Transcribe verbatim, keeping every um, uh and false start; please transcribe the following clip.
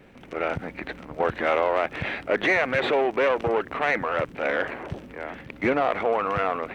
but I think it's going to work out all right. Uh, Jim, this old bellboard Kramer up there, yeah. You're not hoeing around with